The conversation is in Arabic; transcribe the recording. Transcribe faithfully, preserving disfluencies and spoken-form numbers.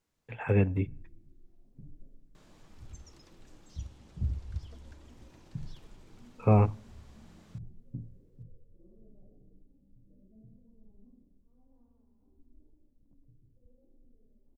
الحاجات دي. اه.